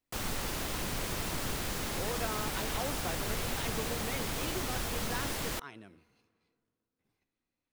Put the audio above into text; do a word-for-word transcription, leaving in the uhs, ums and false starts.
Oder ein Ausweis oder irgendein Dokument. Irgendwas belastet einem.